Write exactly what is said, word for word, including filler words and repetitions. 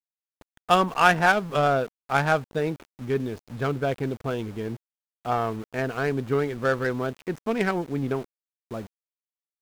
Um, I have, uh, I have, thank goodness, jumped back into playing again. Um, and I am enjoying it very, very much. It's funny how when you don't, like,